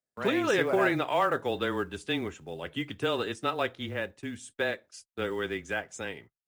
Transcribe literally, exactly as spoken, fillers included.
Clearly, according to the article, they were distinguishable. Like you could tell that it's not like he had two specs that were the exact same.